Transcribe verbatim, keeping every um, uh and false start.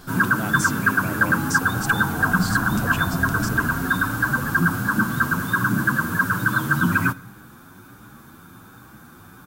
You do not see me, my lord, said Mister Morris, with touching simplicity.